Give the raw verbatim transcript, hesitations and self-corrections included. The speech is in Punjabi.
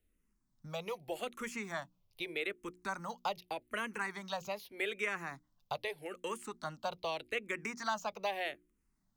ਮੈਨੂੰ ਬਹੁਤ ਖੁਸ਼ੀ ਹੈ ਕਿ ਮੇਰੇ ਪੁੱਤਰ ਨੂੰ ਅੱਜ ਆਪਣਾ ਡਰਾਈਵਿੰਗ ਲਾਇਸੈਂਸ ਮਿਲ ਗਿਆ ਹੈ ਅਤੇ ਹੁਣ ਉਹ ਸੁਤੰਤਰ ਤੌਰ 'ਤੇ ਗੱਡੀ ਚਲਾ ਸਕਦਾ ਹੈ।